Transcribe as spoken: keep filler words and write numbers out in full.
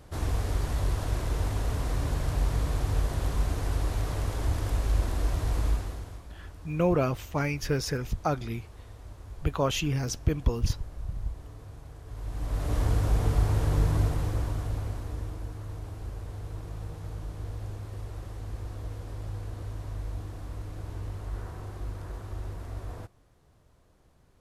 Nora finds herself ugly because she has pimples.